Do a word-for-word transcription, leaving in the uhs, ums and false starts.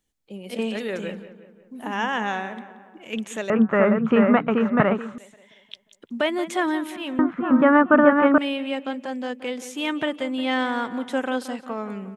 En eso estoy, bebé. Este, ah, excelente. El chisme express. Bueno, chamo, en fin. Yo me acuerdo que él me vivía contando que él siempre tenía muchos roces con,